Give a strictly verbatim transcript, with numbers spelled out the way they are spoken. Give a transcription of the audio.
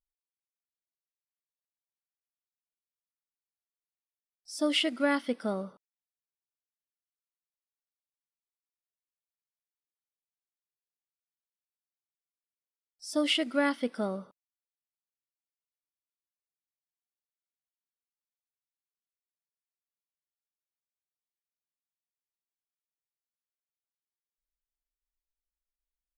Sociographical. Sociographical.